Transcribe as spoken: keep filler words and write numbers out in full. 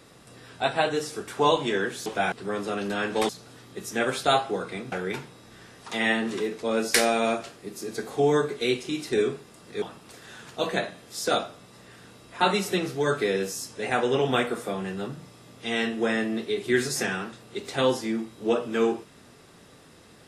I've had this for twelve years. It runs on a nine volt. It's never stopped working. Battery, and it was uh, it's it's a Korg A T two. Okay, so how these things work is they have a little microphone in them, and when it hears a sound, it tells you what note.